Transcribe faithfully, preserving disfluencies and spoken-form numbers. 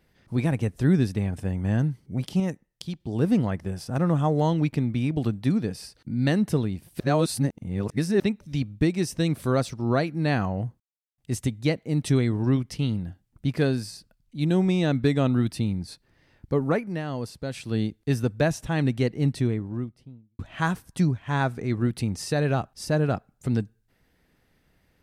We got to get through this damn thing, man. We can't keep living like this. I don't know how long we can be able to do this. Mentally, I think the biggest thing for us right now is to get into a routine. Because you know me, I'm big on routines. But right now, especially, is the best time to get into a routine. You have to have a routine. Set it up. Set it up from the